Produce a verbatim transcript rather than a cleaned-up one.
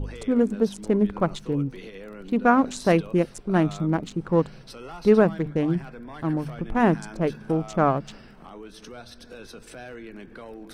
To Elizabeth's timid questions, she vouchsafed the explanation that she could do everything and was prepared to take full charge. I was dressed as a fairy in a gold